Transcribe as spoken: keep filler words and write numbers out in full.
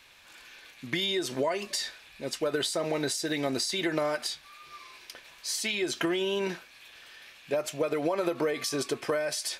B is white. That's whether someone is sitting on the seat or not. C is green. That's whether one of the brakes is depressed.